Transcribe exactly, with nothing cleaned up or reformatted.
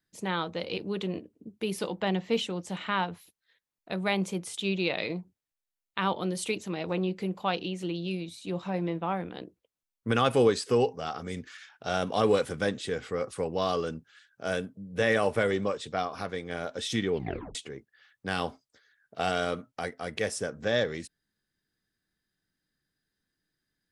now that it wouldn't be sort of beneficial to have a rented studio out on the street somewhere when you can quite easily use your home environment. I mean, I've always thought that. I mean, um, I worked for Venture for, for a while, and, and they are very much about having a, a studio on the street. Now, um, I, I guess that varies.